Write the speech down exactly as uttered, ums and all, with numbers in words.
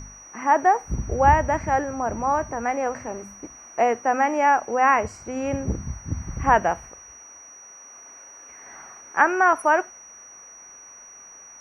هدف ودخل مرماه تمانية وعشرين هدف. أما فرق